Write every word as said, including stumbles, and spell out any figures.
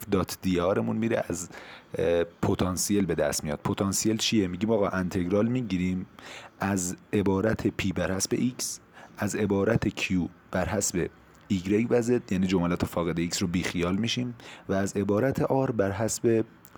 دات دی آرمون میره از پتانسیل به دست میاد. پتانسیل چیه؟ میگیم آقا انتگرال میگیریم از عبارت پی بر حسب x از عبارت کیو بر حسب y و z، یعنی جملات فاقد x رو بیخیال میشیم، و از عبارت r بر حسب